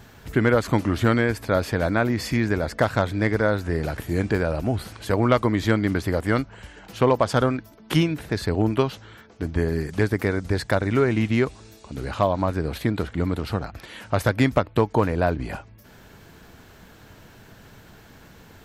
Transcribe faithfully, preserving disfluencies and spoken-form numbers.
Primeras conclusiones tras el análisis de las cajas negras del accidente de Adamuz. Según la comisión de investigación, solo pasaron quince segundos desde, desde que descarriló el Lirio, cuando viajaba a más de doscientos kilómetros hora, hasta que impactó con el Albia.